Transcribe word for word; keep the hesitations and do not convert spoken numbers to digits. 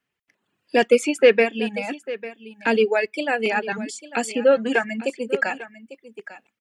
La tesis de Berliner, al igual que la de Adams, ha sido duramente criticada.